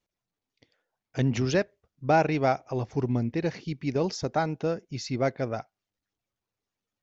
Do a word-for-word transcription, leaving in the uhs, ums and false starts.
En Josep va arribar a la Formentera hippy dels setanta i s'hi va quedar.